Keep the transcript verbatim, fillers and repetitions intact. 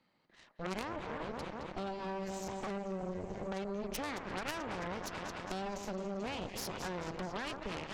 What I heard is um, my new job. What I heard is um, rates, uh, the right way.